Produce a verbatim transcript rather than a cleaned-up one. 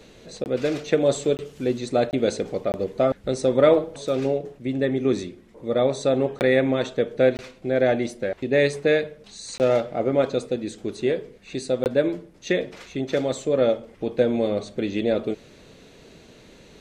Să vedem ce măsuri legislative se pot adopta, însă vreau să nu vindem iluzii. Vreau să nu creăm așteptări nerealiste. Ideea este să avem această discuție și să vedem ce și în ce măsură putem sprijini atunci.